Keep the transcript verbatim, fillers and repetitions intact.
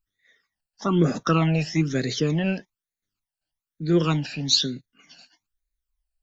Tamuḥeqranit d iberkanen d uɣanef-nsen.